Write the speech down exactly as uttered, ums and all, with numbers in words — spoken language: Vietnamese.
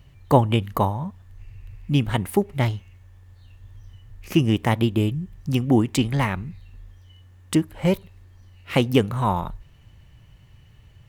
con nên có niềm hạnh phúc này. Khi người ta đi đến những buổi triển lãm, trước hết hãy dẫn họ